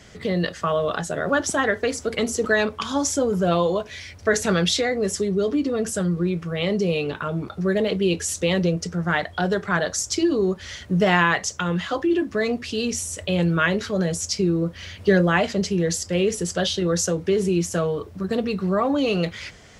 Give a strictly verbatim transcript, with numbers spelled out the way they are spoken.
You can follow us at our website or Facebook, Instagram. Also, though, first time I'm sharing this, we will be doing some rebranding. Um, we're going to be expanding to provide other products too that um, help you to bring peace and mindfulness to your life and to your space, especially we're so busy. So we're going to be growing